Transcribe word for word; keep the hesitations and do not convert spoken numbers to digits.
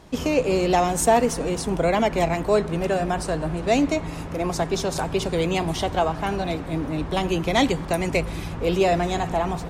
Dije, el Avanzar es, es un programa que arrancó el primero de marzo del dos mil veinte. Tenemos aquellos, aquellos que veníamos ya trabajando en el, en el plan quinquenal, que justamente el día de mañana estaremos,